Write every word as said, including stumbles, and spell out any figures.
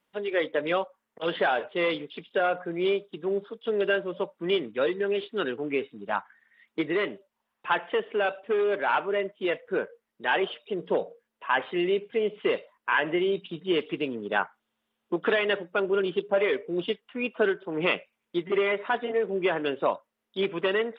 선의가 있다며 러시아 제육십사 근위 기둥소총여단 소속 군인 열 명의 신원을 공개했습니다. 이들은 바체슬라프 라브렌티예프, 나리슈킨토, 바실리 프린스, 안드리 비지예프 등입니다. 우크라이나 국방부는 이십팔 일 공식 트위터를 통해 이들의 사진을 공개하면서 이 부대는